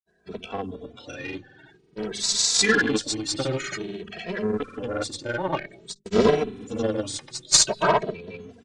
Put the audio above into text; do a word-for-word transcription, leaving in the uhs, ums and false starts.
the time of the play were seriously socially and for us to lives. One of the most startling